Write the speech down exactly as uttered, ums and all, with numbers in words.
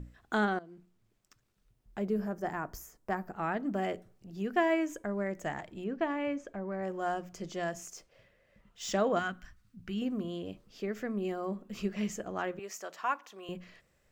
Um, I do have the apps back on, but you guys are where it's at. You guys are where I love to just show up, be me, hear from you. You guys, a lot of you still talk to me.